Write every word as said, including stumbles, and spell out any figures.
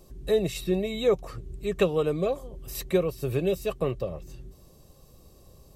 Annect-nni yakk i k-ḍelmeɣ, tekkreḍ tebniḍ tiqenṭert.